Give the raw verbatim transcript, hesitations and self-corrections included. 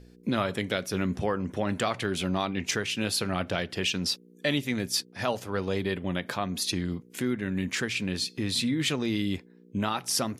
No, I think that's an important point. Doctors are not nutritionists, they're not dietitians. Anything that's health related when it comes to food or nutrition is is usually not something